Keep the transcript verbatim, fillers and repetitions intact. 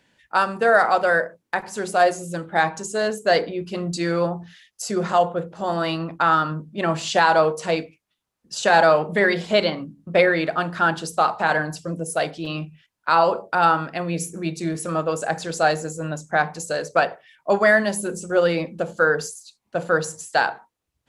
Um, there are other exercises and practices that you can do to help with pulling, um, you know, shadow type, shadow, very hidden, buried, unconscious thought patterns from the psyche out. Um, and we, we do some of those exercises in this practices, but awareness is really the first, the first step.